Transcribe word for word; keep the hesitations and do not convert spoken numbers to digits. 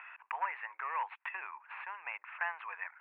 Boys and girls, too, soon made friends with him.